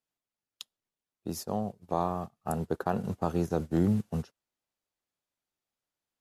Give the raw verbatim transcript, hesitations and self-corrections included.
Bisson war an bekannten Pariser Bühnen und